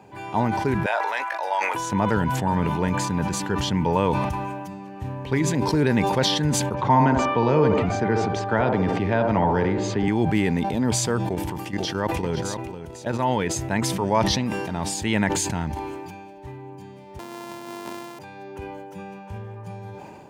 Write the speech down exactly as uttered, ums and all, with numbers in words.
I'll include that link along with some other informative links in the description below. Please include any questions or comments below and consider subscribing if you haven't already, so you will be in the inner circle for future uploads. As always, thanks for watching, and I'll see you next time.